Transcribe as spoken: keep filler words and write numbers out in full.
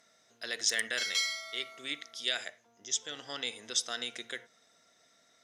Alexander ने एक tweet किया है जिसमें उन्होंने हिंदुस्तानी क्रिकेट